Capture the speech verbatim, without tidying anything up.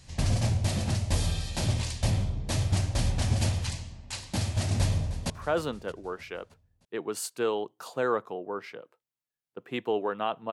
Present at worship, it was still clerical worship. The people were not much